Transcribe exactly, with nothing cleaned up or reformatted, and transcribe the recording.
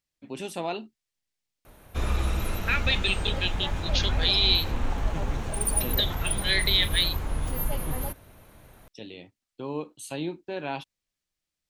पूछो सवाल। हाँ भाई, बिल्कुल बिल्कुल पूछो भाई, एकदम हम रेडी है भाई। चलिए, तो संयुक्त राष्ट्र